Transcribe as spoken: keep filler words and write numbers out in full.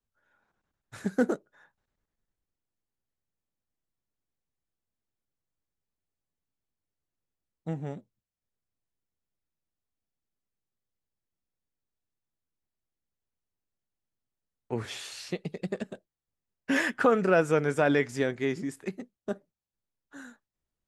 Ujú. Ush. Con razón esa lección que hiciste.